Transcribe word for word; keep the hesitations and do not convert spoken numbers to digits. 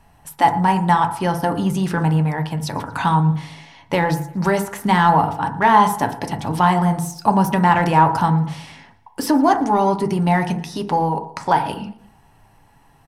that might not feel so easy for many Americans to overcome. There's risks now of unrest, of potential violence, almost no matter the outcome. So what role do the American people play?